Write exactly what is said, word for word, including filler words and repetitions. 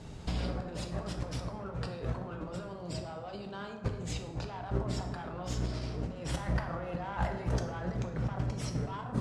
Como lo que, como lo hemos denunciado, hay una intención clara por sacarnos de esa carrera electoral de poder participar.